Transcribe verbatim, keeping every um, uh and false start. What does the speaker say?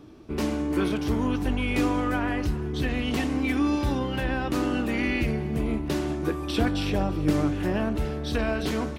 There's a truth in your eyes saying you'll never leave me. The touch of your hand says you'll